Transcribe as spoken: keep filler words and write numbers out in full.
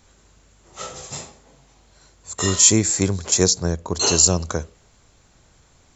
включи фильм честная куртизанка